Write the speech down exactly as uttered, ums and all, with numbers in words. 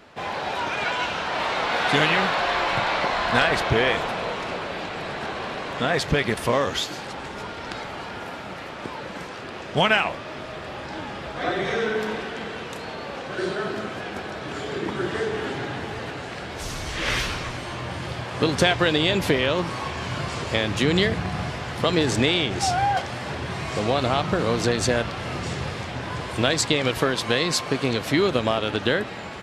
Junior. Nice pick. Nice pick at first. One out. Little tapper in the infield. And Junior from his knees. The one hopper. Jose's had a nice game at first base, picking a few of them out of the dirt.